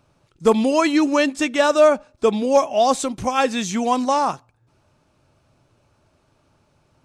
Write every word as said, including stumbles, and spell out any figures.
The more you win together, the more awesome prizes you unlock.